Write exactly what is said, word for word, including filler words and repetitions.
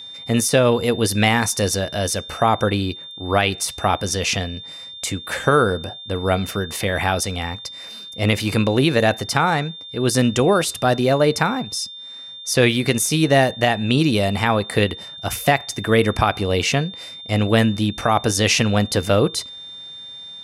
And so it was masked as a, as a property rights proposition to curb the Rumford Fair Housing Act. And if you can believe it, at the time, it was endorsed by the L A Times. So you can see that that media and how it could affect the greater population. And when the proposition went to vote,